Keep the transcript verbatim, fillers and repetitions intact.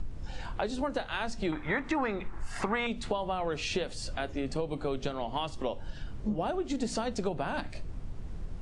I just wanted to ask you, you're doing three twelve-hour shifts at the Etobicoke General Hospital. Why would you decide to go back?